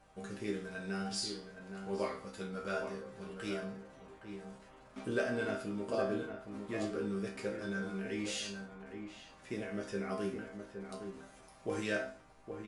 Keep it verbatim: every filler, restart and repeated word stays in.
وكثير من الناس وضعفة المبادئ والقيم إلا أننا في المقابل يجب أن نذكر أننا نعيش في نعمة عظيمة وهي